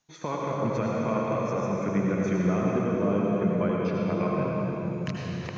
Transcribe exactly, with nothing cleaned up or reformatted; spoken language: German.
Großvater und sein Vater saßen für die Nationalliberalen im bayerischen Parlament.